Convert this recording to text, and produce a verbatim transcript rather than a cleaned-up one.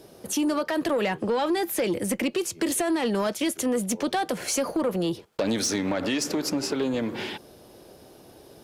контроля. Главная цель – закрепить персональную ответственность депутатов всех уровней. Они взаимодействуют с населением.